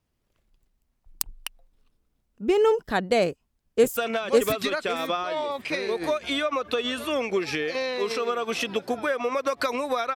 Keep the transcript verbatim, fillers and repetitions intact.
Binum Kade esa nta kibazo cyabaye kuko iyo moto yizunguje ushobora gushiduka uguye mu modoka nk'ubara